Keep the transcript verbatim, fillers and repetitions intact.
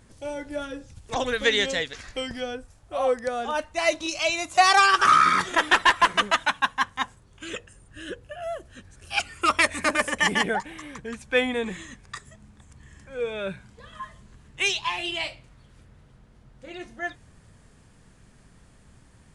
Oh god. I'm gonna videotape it. Oh god. Oh god. Oh thank you, ate its head off! It's spinning. Uh. He ate it! He just ripped